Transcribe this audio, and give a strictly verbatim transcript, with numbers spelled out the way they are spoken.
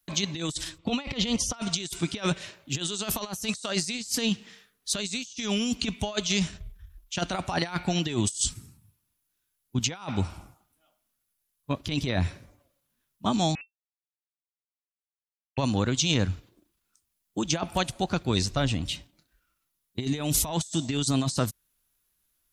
de Deus. Como é que a gente sabe disso? Porque Jesus vai falar assim que só existem, só existe um que pode te atrapalhar com Deus. O diabo? Quem que é? Mamon. O amor é o dinheiro. O diabo pode pouca coisa, tá, gente? Ele é um falso Deus na nossa vida.